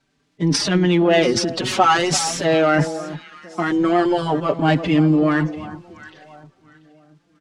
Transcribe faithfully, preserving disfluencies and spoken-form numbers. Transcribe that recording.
in so many ways. It defies, say, our, our normal, what might be a more